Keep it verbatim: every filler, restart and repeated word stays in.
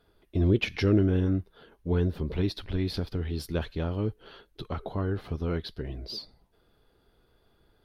in which a journeyman went from place to place after his Lehrjahre to acquire further experience.